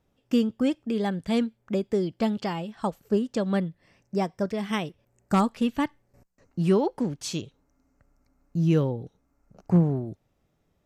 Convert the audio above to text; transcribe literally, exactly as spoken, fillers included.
kiên quyết đi làm thêm để tự trang trải học phí cho mình. Và câu thứ hai, có khí phách. Yō gu chi. Yō gu